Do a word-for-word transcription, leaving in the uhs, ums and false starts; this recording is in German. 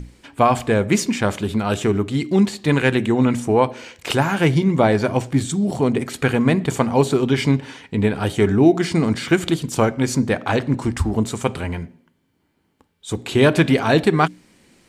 warf der wissenschaftlichen Archäologie und den Religionen vor, klare Hinweise auf Besuche und Experimente von Außerirdischen in den archäologischen und schriftlichen Zeugnissen der alten Kulturen zu verdrängen. So kehrte die alte Macht